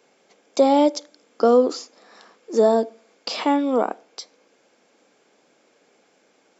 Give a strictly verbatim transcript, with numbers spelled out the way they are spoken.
There goes the carrot.